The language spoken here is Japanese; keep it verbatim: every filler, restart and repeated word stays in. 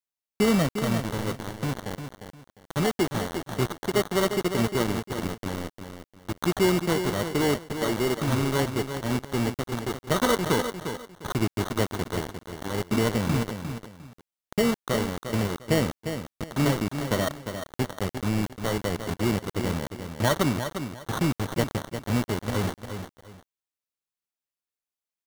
綺麗な背中で楽しい歴史が素晴らしいこともそうなんですけども、陸上に対するアプローチとかいろいろ考えて感じてめちゃくちゃだからこそすぐ哲学とか言われてるわけなんです。前回のこの点つまりから一回に伝えたいということでも中身中身中身哲学やってみていただきます。